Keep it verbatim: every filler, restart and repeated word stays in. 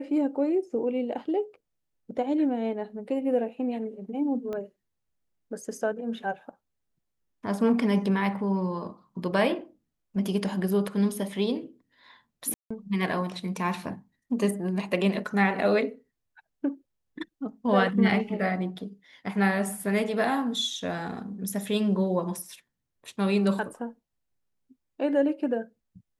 فيها كويس وقولي لأهلك وتعالي معانا، احنا كده كده رايحين يعني لبنان ودبي، بس السعودية مش عارفة. خلاص ممكن اجي معاكوا دبي، ما تيجي تحجزوا وتكونوا مسافرين من الاول عشان انتي عارفه انت محتاجين اقناع الاول لا وبعدين احنا اكد عليكي. احنا السنه دي بقى مش مسافرين جوه مصر، مش ناويين نخرج. حادثة. ايه ده ليه كده؟